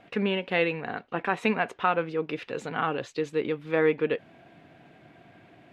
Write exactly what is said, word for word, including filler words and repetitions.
communicating that. Like, I think that's part of your gift as an artist, is that you're very good at